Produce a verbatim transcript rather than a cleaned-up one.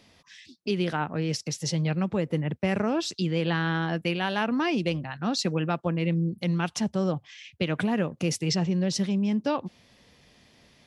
y diga, oye, es que este señor no puede tener perros, y dé la, de la alarma y venga, ¿no? Se vuelva a poner en, en marcha todo. Pero claro, que estéis haciendo el seguimiento...